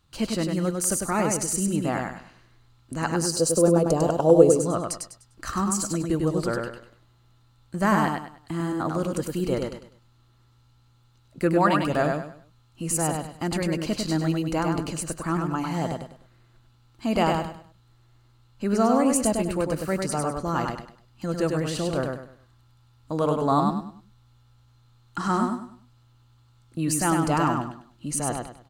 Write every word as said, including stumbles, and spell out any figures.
kitchen, he looked surprised to see me there. That was just the way my dad always looked, constantly bewildered. That, and a little defeated. "Good morning, kiddo," he said, entering the kitchen and leaning down to kiss the crown on my head. "Hey, Dad." He was already stepping toward the fridge as I replied. He looked over his shoulder. "A little glum?" "Huh?" "You sound down," he said.